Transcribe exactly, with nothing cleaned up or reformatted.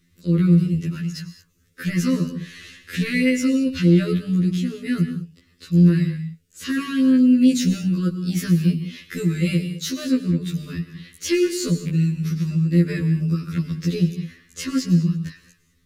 어려운 일인데 말이죠. 그래서 그래서 반려동물을 키우면 정말 사람이 주는 것 이상의 그 외에 추가적으로 정말 채울 수 없는 부분의 외로움과 그런 것들이 채워지는 것 같아요.